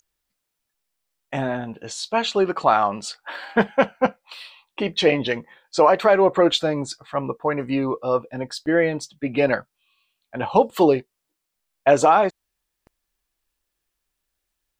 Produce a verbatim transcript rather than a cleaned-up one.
and especially the clowns keep changing. So I try to approach things from the point of view of an experienced beginner. And hopefully, as I